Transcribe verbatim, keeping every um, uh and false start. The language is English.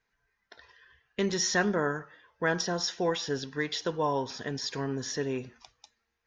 In December, Rantzau's forces breached the walls and stormed the city.